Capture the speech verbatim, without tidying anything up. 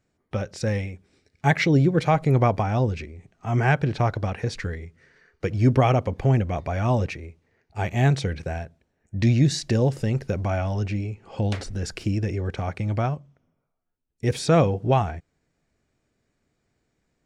but say, actually, you were talking about biology. I'm happy to talk about history, but you brought up a point about biology. I answered that. Do you still think that biology holds this key that you were talking about? If so, why?